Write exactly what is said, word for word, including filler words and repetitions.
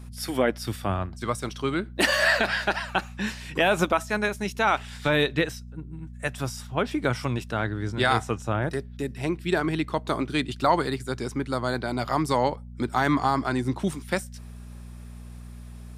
zu weit zu fahren. Sebastian Ströbel? Ja, Sebastian, der ist nicht da, weil der ist etwas häufiger schon nicht da gewesen ja, in letzter Zeit. Der, der hängt wieder am Helikopter und dreht. Ich glaube, ehrlich gesagt, der ist mittlerweile da in der Ramsau mit einem Arm an diesen Kufen fest